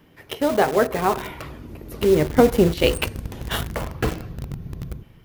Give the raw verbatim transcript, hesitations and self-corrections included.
Killed that workout. Give me a protein shake.